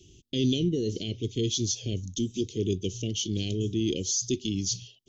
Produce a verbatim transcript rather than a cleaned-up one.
A number of applications have duplicated the functionality of stickies